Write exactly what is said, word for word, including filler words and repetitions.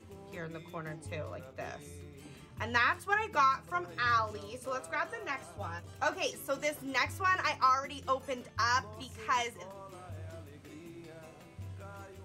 here in the corner too, like this. And that's what I got from Allie. So let's grab the next one. Okay, so this next one I already opened up because